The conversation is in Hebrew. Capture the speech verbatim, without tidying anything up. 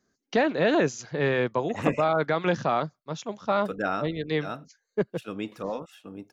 כן, ארז, ברוך הבא גם לך, מה שלומך? תודה, העניינים? שלומי טוב, שלומי טוב.